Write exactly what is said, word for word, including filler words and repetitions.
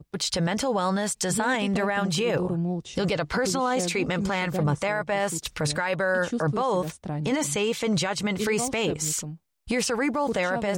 approach to mental wellness designed around you. You'll get a personalized treatment plan from a therapist, prescriber, or both in a safe and judgment-free space. Your Cerebral therapist